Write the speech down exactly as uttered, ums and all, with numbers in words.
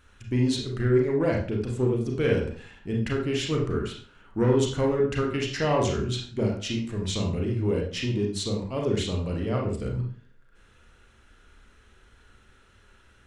Bees appearing erect at the foot of the bed, in Turkish slippers, rose-colored Turkish trousers, got cheap from somebody who had cheated some other somebody out of them.